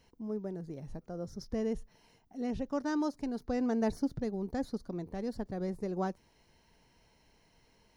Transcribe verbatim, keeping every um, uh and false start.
Muy buenos días a todos ustedes. Les recordamos que nos pueden mandar sus preguntas, sus comentarios a través del WhatsApp